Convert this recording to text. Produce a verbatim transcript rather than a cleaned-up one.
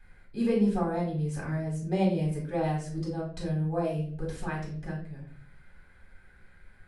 Even if our enemies are as many as the grass, we do not turn away, but fight and conquer.